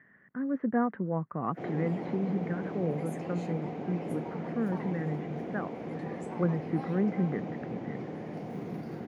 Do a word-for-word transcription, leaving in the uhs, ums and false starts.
I was about to walk off to when she had got hold of something he would prefer to manage himself, when the superintendent came in.